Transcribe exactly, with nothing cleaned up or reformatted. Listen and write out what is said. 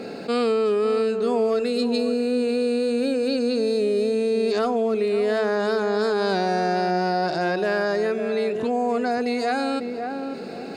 دونه أولياء لا يملكون لأنفسهم